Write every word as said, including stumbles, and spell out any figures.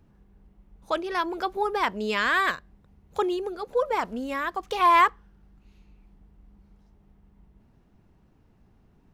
คนที่แล้วมึงก็พูดแบบเนี้ยคนนี้มึงก็พูดแบบเนี้ยก๊อบแก๊บ